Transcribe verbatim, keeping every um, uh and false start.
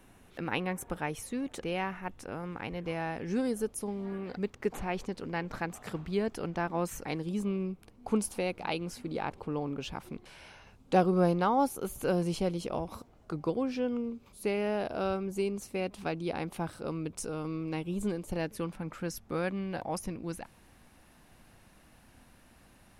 im Eingangsbereich Süd. Der hat ähm, eine der Jury-Sitzungen mitgezeichnet und dann transkribiert und daraus ein Riesenkunstwerk eigens für die Art Cologne geschaffen. Darüber hinaus ist äh, sicherlich auch Gagosian sehr ähm, sehenswert, weil die einfach ähm, mit ähm, einer Rieseninstallation von Chris Burden aus den U S A